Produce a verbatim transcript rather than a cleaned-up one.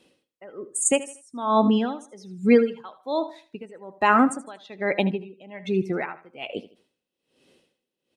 six small meals is really helpful because it will balance the blood sugar and give you energy throughout the day.